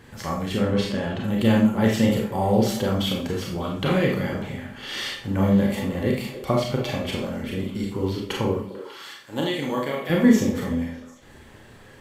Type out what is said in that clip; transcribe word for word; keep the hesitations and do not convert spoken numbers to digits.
as long as you understand. And again, I think it all stems from this one diagram here, and knowing that kinetic plus potential energy equals the total. And then you can work out everything from there.